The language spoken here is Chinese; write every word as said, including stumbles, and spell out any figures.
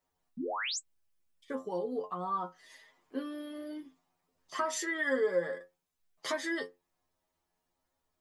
是活物啊。嗯，它是它是